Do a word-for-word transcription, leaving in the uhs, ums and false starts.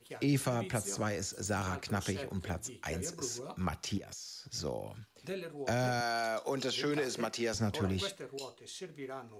Eva, Platz zwei ist Sarah Knappig und Platz eins ist Matthias. So. Äh, und das Schöne ist, Matthias natürlich